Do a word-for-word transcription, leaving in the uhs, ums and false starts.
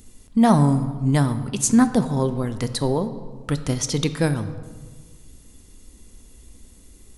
No, no, it's not the whole world at all, protested the girl.